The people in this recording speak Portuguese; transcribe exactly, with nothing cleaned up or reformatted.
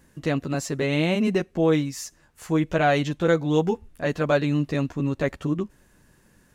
um tempo na C B N, depois fui para a Editora Globo, aí trabalhei um tempo no Tech Tudo.